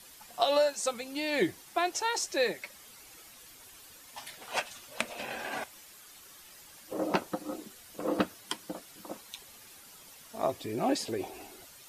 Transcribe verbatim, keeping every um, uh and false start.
I learned something new. Fantastic. I'll do nicely.